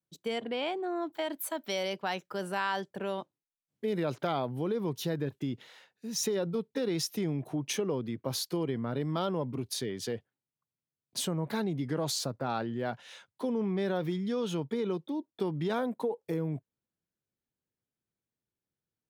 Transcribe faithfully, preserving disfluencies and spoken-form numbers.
Il terreno per sapere qualcos'altro. In realtà volevo chiederti se adotteresti un cucciolo di pastore maremmano abruzzese. Sono cani di grossa taglia, con un meraviglioso pelo tutto bianco e un